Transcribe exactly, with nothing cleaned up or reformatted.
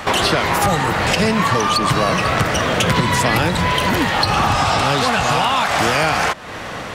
Chuck, former Penn coach as well. Big five. Nice what a block. Yeah.